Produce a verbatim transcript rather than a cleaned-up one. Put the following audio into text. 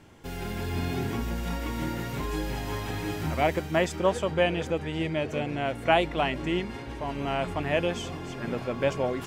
Waar ik het meest trots op ben is dat we hier met een uh, vrij klein team van, uh, van herders, en dat we best wel iets